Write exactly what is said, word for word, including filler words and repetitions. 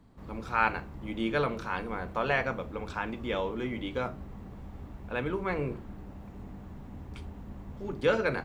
รำคาญอ่ะอยู่ดีก็รำคาญขึ้นมาตอนแรกก็แบบรำคาญนิดเดียวแล้วอยู่ดีก็อะไรไม่รู้แม่งพูดเยอะกันอ่ะ